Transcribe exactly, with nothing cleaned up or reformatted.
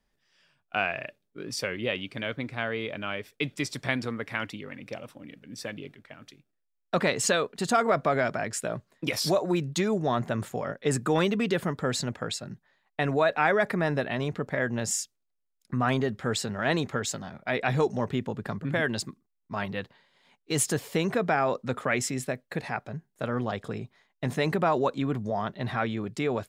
Uh, so yeah, you can open carry a knife. It this depends on the county you're in in California, but in San Diego County. Okay, so to talk about bug out bags, though, yes, what we do want them for is going to be different person to person. And what I recommend that any preparedness-minded person or any person, I, I hope more people become preparedness-minded, mm-hmm. is to think about the crises that could happen, that are likely, and think about what you would want and how you would deal with